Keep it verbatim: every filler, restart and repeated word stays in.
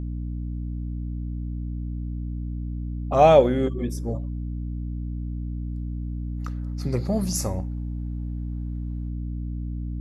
Ah oui, oui, oui, c'est bon. Ça me donne pas envie ça, hein.